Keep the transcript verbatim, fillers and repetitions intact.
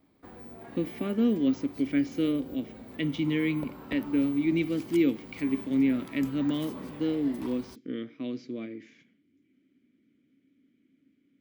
Her father was a professor of engineering at the University of California, and her mother was a housewife.